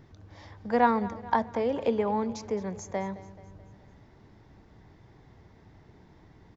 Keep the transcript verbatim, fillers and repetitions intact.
гранд отель элеон четырнадцатое